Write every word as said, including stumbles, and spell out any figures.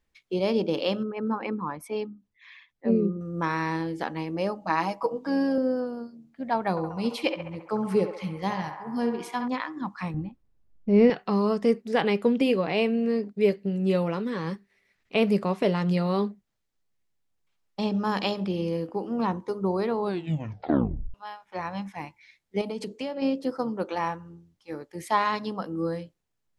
Thì đấy, thì để em em h em hỏi xem. Ừm. Ừm, mà dạo này mấy ông bà ấy cũng cứ cứ đau đầu mấy chuyện công việc, thành ra là cũng hơi bị xao nhãng học hành đấy. Thế à? Ờ, thế dạo này công ty của em, ơ, việc nhiều lắm hả? Em thì có phải làm nhiều không? Em á, em thì cũng làm tương đối thôi, nhưng mà mà phải làm em phải lên đây trực tiếp ấy, chứ không được làm, kiểu, từ xa như mọi người.